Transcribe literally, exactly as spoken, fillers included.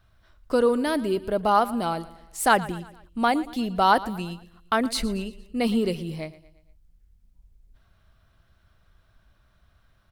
Corona ਦੇ ਪ੍ਰਭਾਵ ਨਾਲ ਸਾਡੀ ਮਨ ਕੀ ਬਾਤ ਵੀ ਅਣਛੂਹੀ ਨਹੀਂ ਰਹੀ ਹੈ।